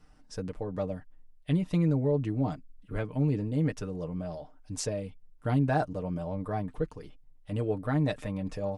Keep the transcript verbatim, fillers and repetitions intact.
said the poor brother. "Anything in the world you want, you have only to name it to the little mill and say, 'Grind that, little mill, and grind quickly,' and it will grind that thing until